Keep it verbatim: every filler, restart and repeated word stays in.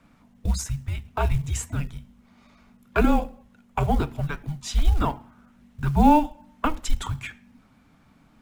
on s'est mis à les distinguer. Alors, avant d'apprendre la comptine, d'abord, un petit truc.